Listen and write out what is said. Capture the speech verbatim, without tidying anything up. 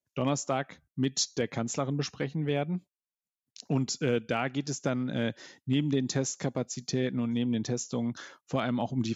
Donnerstag mit der Kanzlerin besprechen werden. Und äh, da geht es dann äh, neben den Testkapazitäten und neben den Testungen vor allem auch um die